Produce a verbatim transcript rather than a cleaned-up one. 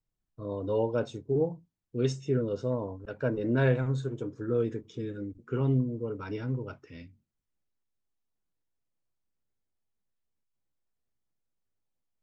어, 넣어가지고 오에스티로 넣어서 약간 옛날 향수를 좀 불러일으키는 그런 걸 많이 한 것 같아.